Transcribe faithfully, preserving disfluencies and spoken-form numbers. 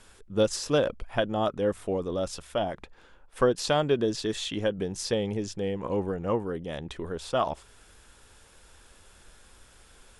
The slip had not therefore the less effect, for it sounded as if she had been saying his name over and over again to herself.